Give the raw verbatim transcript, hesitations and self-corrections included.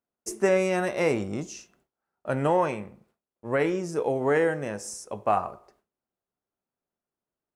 this day and age, annoying, raise awareness about.